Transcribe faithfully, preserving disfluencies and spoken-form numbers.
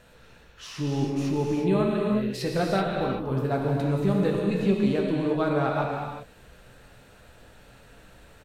Su, su opinión eh, se trata bueno, pues de la continuación del juicio que ya tuvo lugar a, a